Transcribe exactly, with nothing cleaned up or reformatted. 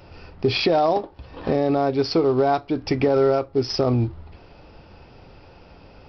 the shell, and I just sort of wrapped it together up with some